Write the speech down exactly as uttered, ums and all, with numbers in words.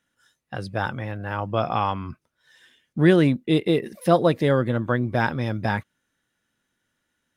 as Batman now. But um, really, it, it felt like they were going to bring Batman back